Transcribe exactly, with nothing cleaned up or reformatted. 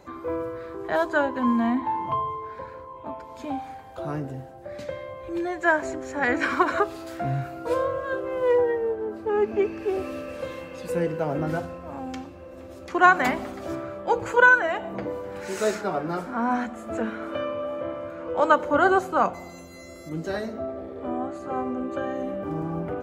헤어져야겠네. 어떡해. 가 이제. 힘내자. 십사 일 더. 응. 십사 일 있다 만나자. 어. 쿨하네. 어 쿨하네. 어. 십사 일 있다 만나. 아 진짜. 어 나 버려졌어. 문자해. 알았어 문자해.